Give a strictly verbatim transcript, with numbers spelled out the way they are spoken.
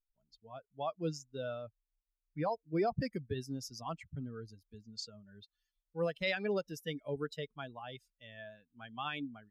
ones. What what was the we all we all pick a business as entrepreneurs, as business owners. We're like, hey, I'm going to let this thing overtake my life and my mind, my